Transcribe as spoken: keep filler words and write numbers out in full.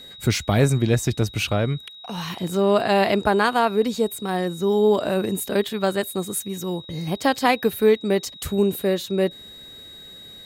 für Speisen? Wie lässt sich das beschreiben? Oh, also äh, Empanada würde ich jetzt mal so äh, ins Deutsche übersetzen. Das ist wie so Blätterteig gefüllt mit Thunfisch, mit